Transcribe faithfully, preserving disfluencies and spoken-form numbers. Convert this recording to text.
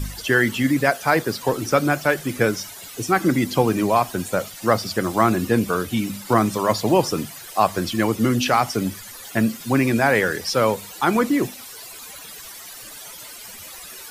Is Jerry Jeudy that type? Is Courtland Sutton that type? Because it's not going to be a totally new offense that Russ is going to run in Denver. He runs the Russell Wilson offense, you know, with moonshots and, and winning in that area. So I'm with you.